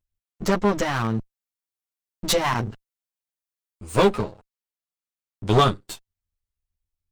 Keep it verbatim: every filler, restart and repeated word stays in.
Double down. Jab. Vocal. Blunt.